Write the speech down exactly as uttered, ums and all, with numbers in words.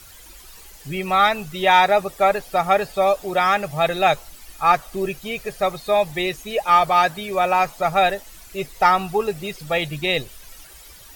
विमान दियारबकर शहरसँ उड़ान भरलक आ तुर्कीक सबसँ बेसी आबादीवला शहर इस्तांबुल दिस बढ़ि गेल।